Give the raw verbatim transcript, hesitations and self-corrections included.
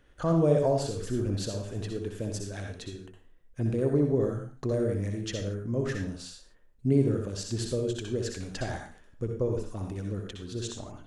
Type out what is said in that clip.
Conway also threw himself into a defensive attitude, and there we were, glaring at each other, motionless, neither of us disposed to risk an attack, but both on the alert to resist one.